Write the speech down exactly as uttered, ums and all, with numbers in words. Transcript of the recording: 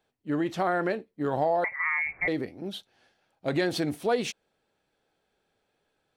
your retirement, your hard savings against inflation.